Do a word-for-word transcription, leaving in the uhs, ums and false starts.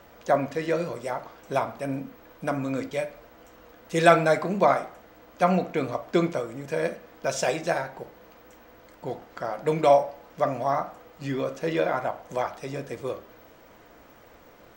trong thế giới Hồi giáo làm cho năm mươi người chết. Thì lần này cũng vậy, trong một trường hợp tương tự như thế đã xảy ra cuộc, cuộc đụng độ văn hóa giữa thế giới Ả Rập và thế giới Tây phương.